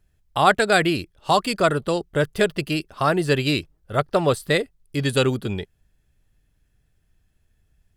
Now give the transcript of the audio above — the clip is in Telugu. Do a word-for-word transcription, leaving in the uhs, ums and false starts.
ఆటగాడి హాకీ కర్రతో ప్రత్యర్థికి హాని జరిగి రక్తం వస్తే ఇది జరుగుతుంది.